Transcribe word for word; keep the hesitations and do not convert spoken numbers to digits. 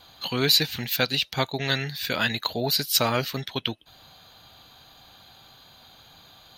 Größe von Fertigpackungen für eine große Zahl von Produkten.